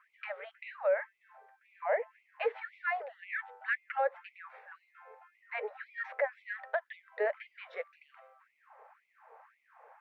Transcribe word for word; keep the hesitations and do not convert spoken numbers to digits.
every cure, or if you find large blood clots in your flow, then you must consult a doctor immediately.